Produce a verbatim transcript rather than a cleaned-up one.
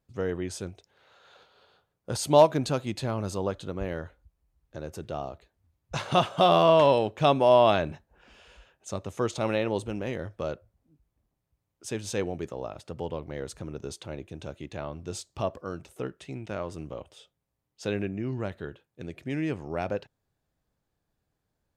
very recent. A small Kentucky town has elected a mayor, and it's a dog. Oh, come on. It's not the first time an animal has been mayor, but safe to say it won't be the last. A bulldog mayor is coming to this tiny Kentucky town. This pup earned thirteen thousand votes, setting a new record in the community of Rabbit